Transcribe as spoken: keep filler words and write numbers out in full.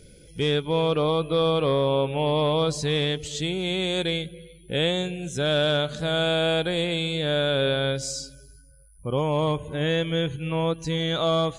ببرودروموس بشيري إن زخرياس روف إمفنوتي أف